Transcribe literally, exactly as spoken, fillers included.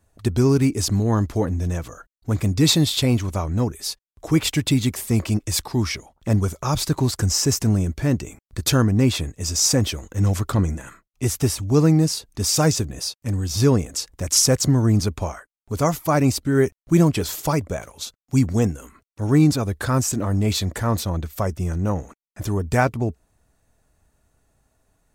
Debility is more important than ever. When conditions change without notice, quick strategic thinking is crucial. And with obstacles consistently impending, determination is essential in overcoming them. It's this willingness, decisiveness, and resilience that sets Marines apart. With our fighting spirit, we don't just fight battles, we win them. Marines are the constant our nation counts on to fight the unknown. And through adaptable